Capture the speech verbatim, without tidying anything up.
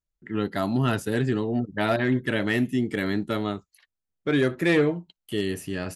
lo que vamos a hacer, sino como cada vez incrementa y incrementa más. Pero yo creo que si, ha-